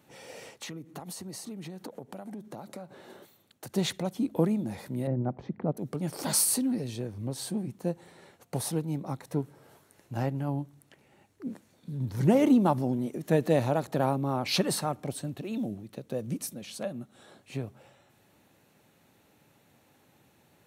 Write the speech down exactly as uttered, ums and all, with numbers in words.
Čili tam si myslím, že je to opravdu tak a to též platí o rýmech. Mě například úplně fascinuje, že v Mlsu, víte, v posledním aktu najednou v nejrýmavou, to je, to je hra, která má šedesát procent rýmů, víte, to je víc než sen, že jo.